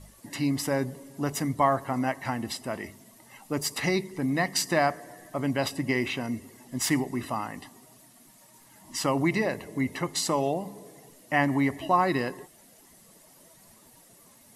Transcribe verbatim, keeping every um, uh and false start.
The team said, let's embark on that kind of study. Let's take the next step of investigation and see what we find. So we did. We took Soul and we applied it